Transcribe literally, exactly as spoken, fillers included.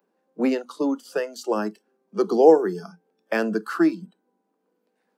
we include things like the Gloria and the Creed.